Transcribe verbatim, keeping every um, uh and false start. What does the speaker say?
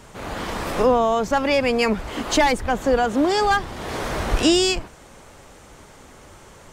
Со временем часть косы размыла, и